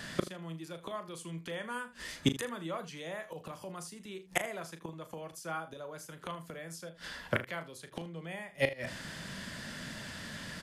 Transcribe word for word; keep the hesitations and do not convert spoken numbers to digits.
Siamo in disaccordo su un tema. Il tema di oggi è: Oklahoma City è la seconda forza della Western Conference? Riccardo, secondo me è